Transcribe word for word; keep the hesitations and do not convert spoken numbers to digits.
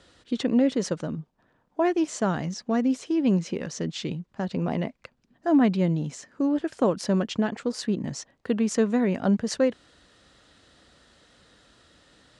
She took notice of them. "Why these sighs? Why these heavings here?" said she, patting my neck. "Oh, my dear niece, who would have thought so much natural sweetness could be so very unpersuadable?"